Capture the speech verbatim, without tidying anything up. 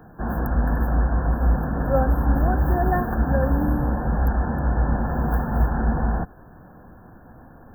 Dɔ si woɖe la le ʋi.